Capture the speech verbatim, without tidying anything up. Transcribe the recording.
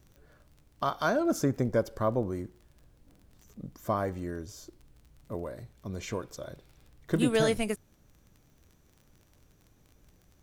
I, I honestly think that's probably five years away on the short side. Could you be really ten. think it's